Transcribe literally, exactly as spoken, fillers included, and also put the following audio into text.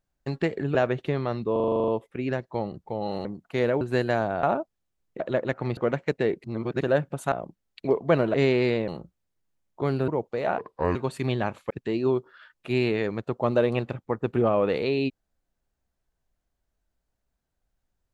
La vez que me mandó Frida con, con que era de la, la, la comisión, ¿recuerdas que te que me- de la vez pasada? Bu- Bueno, la- eh, con la europea, algo similar fue. Te digo que me tocó andar en el transporte privado de ella.